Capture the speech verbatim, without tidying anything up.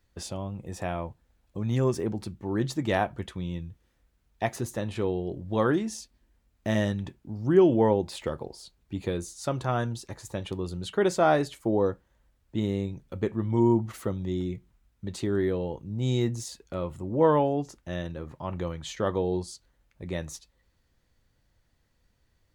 the song is how O'Neill is able to bridge the gap between existential worries and real-world struggles, because sometimes existentialism is criticized for being a bit removed from the material needs of the world and of ongoing struggles against